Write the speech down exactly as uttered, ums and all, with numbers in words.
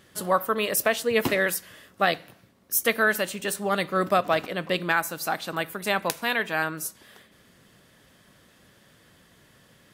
work for me, especially if there's like stickers that you just want to group up like in a big massive section. Like for example, planner gems.